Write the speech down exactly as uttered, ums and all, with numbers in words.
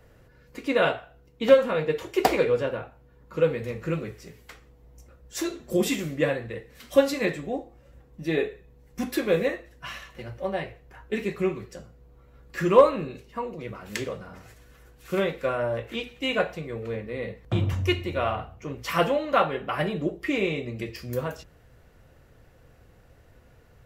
특히나 이런 상황인데 토끼띠가 여자다. 그러면은 그런 거 있지. 수, 고시 준비하는데 헌신해주고 이제 붙으면은 아 내가 떠나야겠다. 이렇게 그런 거 있잖아. 그런 형국이 많이 일어나. 그러니까 이 띠 같은 경우에는 이 토끼띠가 좀 자존감을 많이 높이는 게 중요하지.